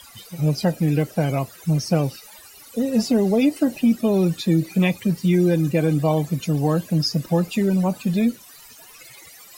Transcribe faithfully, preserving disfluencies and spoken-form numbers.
I'll certainly look that up myself. Is there a way for people to connect with you and get involved with your work and support you in what you do?